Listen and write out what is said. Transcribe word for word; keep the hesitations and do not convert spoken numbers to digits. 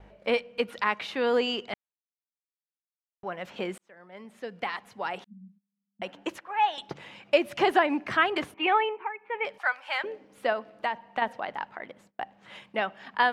It, it's actually one of his sermons, so that's why he, like, it's great. It's because I'm kind of stealing parts of it from him, so that that's why that part is. But no, um,